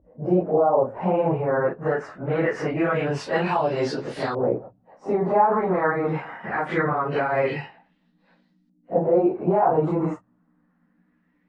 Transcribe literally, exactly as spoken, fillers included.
deep well of pain here that's made it so you don't even spend holidays with the family. So your dad remarried after your mom died. And they, yeah, they do these